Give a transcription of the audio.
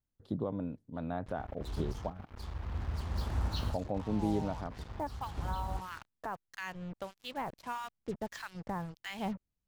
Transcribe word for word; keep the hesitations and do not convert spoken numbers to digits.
คิดว่ามันมันน่าจะโอเคกว่าของของคุณบีมนะครับแต่ของเราอ่ะกับกันตรงที่แบบชอบกิจกรรมกลางแจ้ง